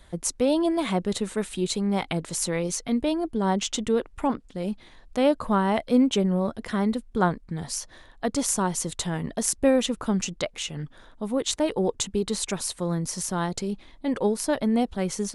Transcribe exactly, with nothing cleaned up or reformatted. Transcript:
It's being in the habit of refuting their adversaries and being obliged to do it promptly, they acquire in general a kind of bluntness, a decisive tone, a spirit of contradiction, of which they ought to be distrustful in society and also in their places